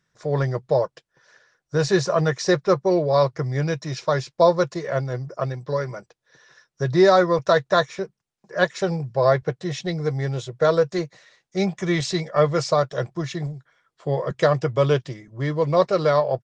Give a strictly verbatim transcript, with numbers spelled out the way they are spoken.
falling apart. This is unacceptable while communities face poverty and un unemployment. The D I will take action by petitioning the municipality, increasing oversight and pushing for accountability. We will not allow